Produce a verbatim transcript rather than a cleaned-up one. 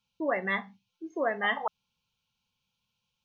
สวยไหมสวยไหม